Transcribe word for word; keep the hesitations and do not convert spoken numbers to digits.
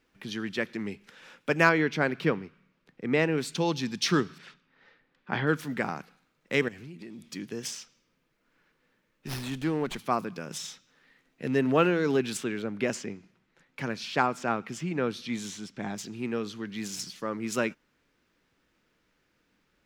because you rejected me. But now you're trying to kill me, a man who has told you the truth. I heard from God. Abraham, he didn't do this. He says, you're doing what your father does. And then one of the religious leaders, I'm guessing, kind of shouts out, because he knows Jesus' past and he knows where Jesus is from. He's like,